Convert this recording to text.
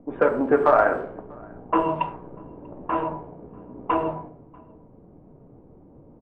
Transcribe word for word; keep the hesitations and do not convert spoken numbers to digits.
seventy-five.